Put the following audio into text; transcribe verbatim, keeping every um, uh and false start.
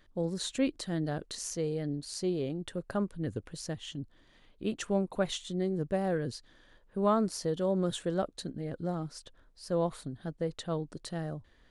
All the street turned out to see, and seeing, to accompany the procession, each one questioning the bearers, who answered almost reluctantly at last, so often had they told the tale.